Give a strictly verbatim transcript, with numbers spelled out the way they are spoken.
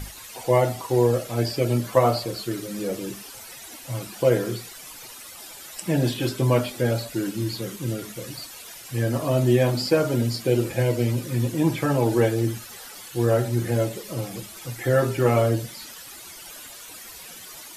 quad-core i seven processor than the other uh, players, and it's just a much faster user interface. And on the M seven, instead of having an internal RAID where you have uh, a pair of drives